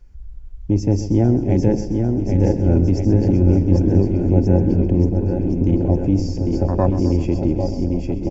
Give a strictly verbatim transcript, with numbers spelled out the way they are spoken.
Missus Yang added that her business unit will look further into the office's support initiatives.